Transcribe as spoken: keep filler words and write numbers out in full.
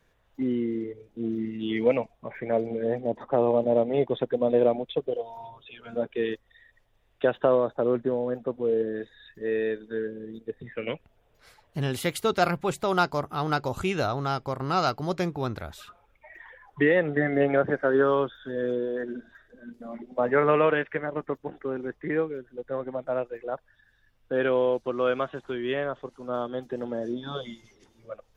Y, y bueno, al final me, me ha tocado ganar a mí, cosa que me alegra mucho, pero sí es verdad que, que ha estado hasta el último momento pues eh, indeciso, ¿no? En el sexto te has repuesto a una, cor- a una acogida, a una cornada. ¿Cómo te encuentras? Bien, bien, bien, gracias a Dios. Eh, el, el mayor dolor es que me ha roto el punto del vestido, que lo tengo que mandar a arreglar. Pero por lo demás estoy bien, afortunadamente no me ha herido y, y bueno,